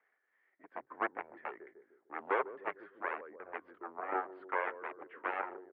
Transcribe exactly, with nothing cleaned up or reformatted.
Its gripping take, where love takes flight amidst a world scarred by betrayal,